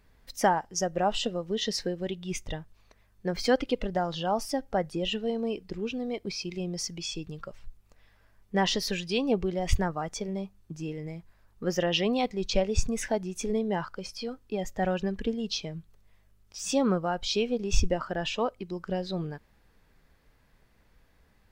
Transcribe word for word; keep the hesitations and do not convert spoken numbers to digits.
певца, забравшего выше своего регистра, но все-таки продолжался, поддерживаемый дружными усилиями собеседников. Наши суждения были основательны, дельны, возражения отличались снисходительной мягкостью и осторожным приличием. Все мы вообще вели себя хорошо и благоразумно.